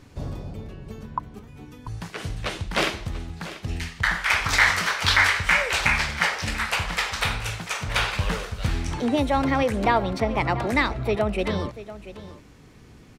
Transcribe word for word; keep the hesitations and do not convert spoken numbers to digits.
影片中，他为频道名称感到苦恼，最终决定以最终决定以。